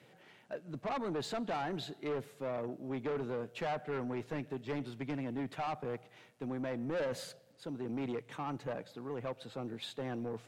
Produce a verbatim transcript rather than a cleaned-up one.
Uh, the problem is sometimes if uh, we go to the chapter and we think that James is beginning a new topic, then we may miss some of the immediate context that really helps us understand more